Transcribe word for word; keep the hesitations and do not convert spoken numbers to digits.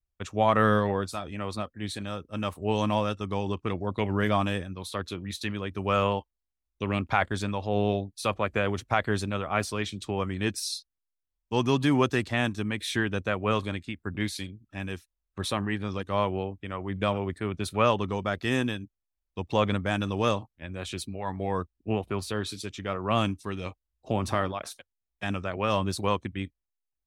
much water, or it's not, you know, it's not producing a, enough oil and all that, they'll go, they'll put a workover rig on it and they'll start to re-stimulate the well. They'll run packers in the hole, stuff like that, which packer is another isolation tool. I mean, it's, well, they'll do what they can to make sure that that well is going to keep producing. And if for some reason it's like, oh, well, you know, we've done what we could with this well, they'll go back in and they'll plug and abandon the well. And that's just more and more oil field services that you got to run for the whole entire lifespan of that well. And this well could be